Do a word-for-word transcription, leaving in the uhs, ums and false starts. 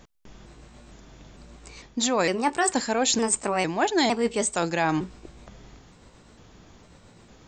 Джой, у меня просто хороший настрой, можно я выпью сто грамм?